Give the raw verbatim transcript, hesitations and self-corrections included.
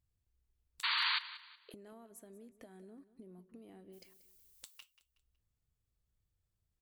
ina wabuzamu itaano ni makumi abiri.